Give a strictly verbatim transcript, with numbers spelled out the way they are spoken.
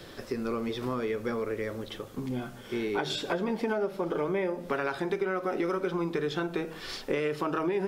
Haciendo lo mismo yo me aburriría mucho. Ya. Y... Has, has mencionado Font Romeu. Para la gente que no lo conoce, yo creo que es muy interesante. Eh, Font Romeu